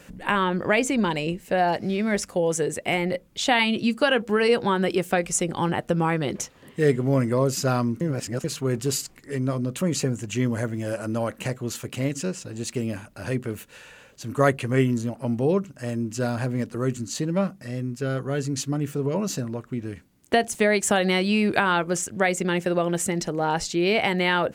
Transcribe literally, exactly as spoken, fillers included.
um, raising money for numerous causes. And Shane, you've got a brilliant one that you're focusing on at the moment. Yeah, good morning, guys. Um, we're just in, on the twenty-seventh of June. We're having a, a night Cackles for Cancer. So just getting a, a heap of some great comedians on board and uh, having it at the Regent Cinema and uh, raising some money for the Wellness Centre like we do. That's very exciting. Now, you uh, was raising money for the Wellness Centre last year, and now